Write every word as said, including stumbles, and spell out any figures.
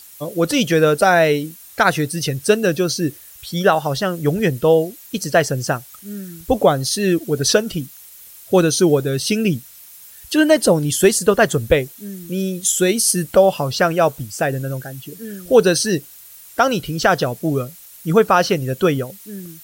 呃，我自己觉得在大学之前真的就是疲劳好像永远都一直在身上，嗯，不管是我的身体或者是我的心理，就是那种你随时都在准备，嗯，你随时都好像要比赛的那种感觉，嗯，或者是当你停下脚步了，你会发现你的队友，嗯，